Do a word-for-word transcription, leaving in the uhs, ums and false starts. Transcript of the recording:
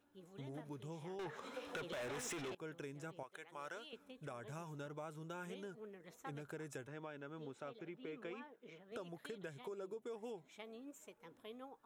मूं ॿुधो हो त पेरिस जी लोकल ट्रेन जा पॉकेट मार ॾाढा हुनरबाज़ हूंदा आहिनि। इन करे जॾहिं मां इन में मुसाफ़िरी पे कई त मूंखे दहिको लॻो पियो हो।